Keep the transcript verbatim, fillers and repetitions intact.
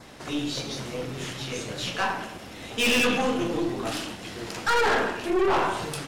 тысячные исчезнут шкаф или любую другую бумажку. Она не важна.